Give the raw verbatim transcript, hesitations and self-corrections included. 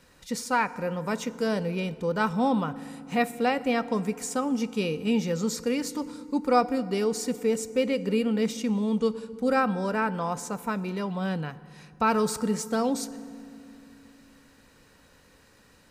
Este sacra no Vaticano e em toda Roma refletem a convicção de que, em Jesus Cristo, o próprio Deus se fez peregrino neste mundo por amor à nossa família humana. Para os cristãos,